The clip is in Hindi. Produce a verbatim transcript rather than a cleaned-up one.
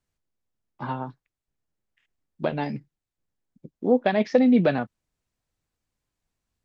हाँ, बना नहीं, वो कनेक्शन ही नहीं बना।